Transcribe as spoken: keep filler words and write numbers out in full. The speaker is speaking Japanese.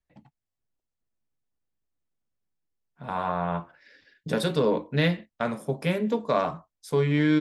ああ、じゃあちょっとね、あの保険とか、そうい